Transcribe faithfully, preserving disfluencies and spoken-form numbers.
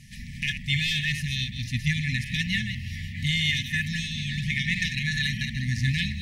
activar esa posición en España y hacerlo, lógicamente, a través de la interprofesional.